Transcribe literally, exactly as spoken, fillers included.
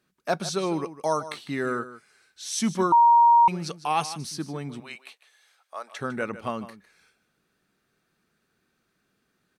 episode arc here. Super awesome siblings week on Turned Out a Punk.